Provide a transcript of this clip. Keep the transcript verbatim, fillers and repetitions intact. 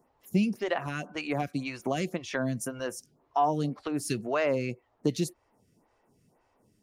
think that it ha- that you have to use life insurance in this all-inclusive way that just